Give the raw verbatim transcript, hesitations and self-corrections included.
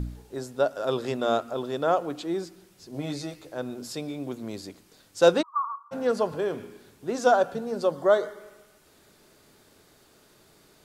is the al-ghina, al-ghina, which is music and singing with music. So these are opinions of whom? These are opinions of great